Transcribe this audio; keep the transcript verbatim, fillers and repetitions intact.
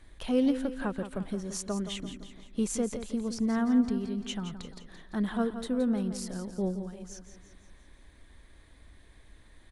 Caliph recovered from his astonishment. He said that he was now indeed enchanted, and hoped to remain so always.